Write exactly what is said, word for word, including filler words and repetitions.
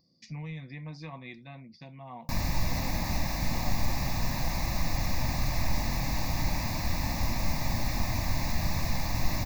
Icenwiyen d Imaziɣen yellan deg tama.